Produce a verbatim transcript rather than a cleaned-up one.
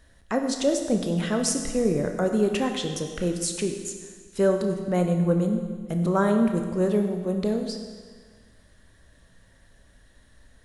I was just thinking how superior are the attractions of paved streets, filled with men and women, and lined with glittering windows.